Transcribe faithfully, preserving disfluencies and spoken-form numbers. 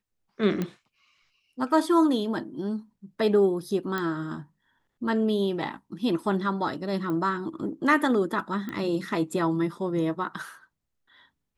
อืมแล้วก็ช่วงนี้เหมือนไปดูคลิปมามันมีแบบเห็นคนทำบ่อยก็เลยทำบ้างน่าจะรู้จักว่าไอ้ไข่เจียวไมโครเวฟอะ